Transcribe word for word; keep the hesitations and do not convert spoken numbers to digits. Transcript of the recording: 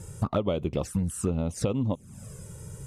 arbeiderklassens sønn.